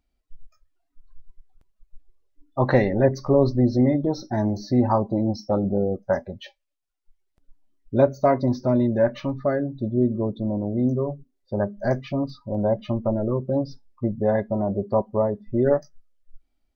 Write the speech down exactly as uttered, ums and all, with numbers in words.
Okay, let's close these images and see how to install the package. Let's start installing the action file. To do it, go to menu window, select actions. When the action panel opens, click the icon at the top right here